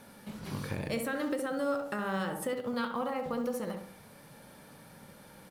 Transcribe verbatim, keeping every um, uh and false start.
Okay. Están empezando a hacer una hora de cuentos en la